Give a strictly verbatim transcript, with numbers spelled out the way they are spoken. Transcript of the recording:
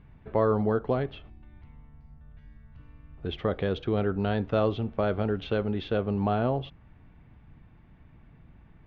bar and work lights. This truck has two hundred nine thousand five hundred seventy-seven miles.